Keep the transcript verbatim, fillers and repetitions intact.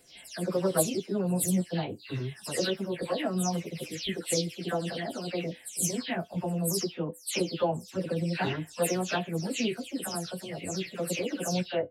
там такой год ловили, фильм ему не установить. Mm-hmm. Вот, это очень был прикольно, он много всяких таких фишек перечислял в интернет, но в итоге единственное, он, по-моему, выпустил третий том, вот такой дневника, mm-hmm. вот, я его спрашиваю, будет ли, как тебе команда, как нет, я выпустил только третий, потому что